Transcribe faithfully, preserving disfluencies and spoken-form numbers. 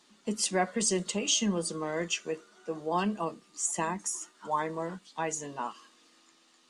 Its representation was merged with the one of Saxe-Weimar-Eisenach.